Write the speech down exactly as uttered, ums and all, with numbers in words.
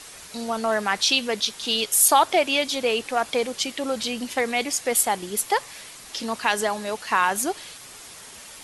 uma normativa de que só teria direito a ter o título de enfermeiro especialista, que no caso é o meu caso,